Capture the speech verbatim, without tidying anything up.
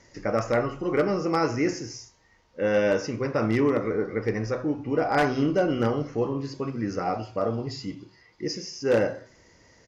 se cadastrar nos programas, mas esses uh, cinquenta mil referentes à cultura ainda não foram disponibilizados para o município. Esses uh,